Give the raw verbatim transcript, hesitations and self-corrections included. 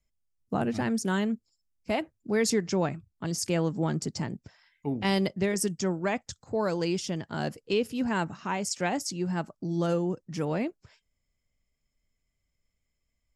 A lot of times nine. Okay. Where's your joy on a scale of one to ten? Ooh. And there's a direct correlation of if you have high stress, you have low joy.